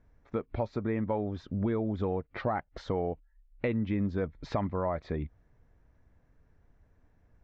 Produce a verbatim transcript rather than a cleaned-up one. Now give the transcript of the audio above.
that possibly involves wheels or tracks or engines of some variety.